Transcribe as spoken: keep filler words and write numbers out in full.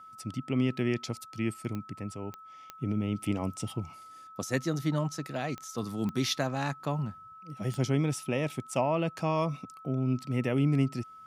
zum diplomierten Wirtschaftsprüfer und bin dann so immer mehr in die Finanzen gekommen. Was hat dich an den Finanzen gereizt? Oder warum bist du diesen Weg gegangen? Ja, ich hatte schon immer ein Flair für Zahlen und mich hat auch immer interessiert,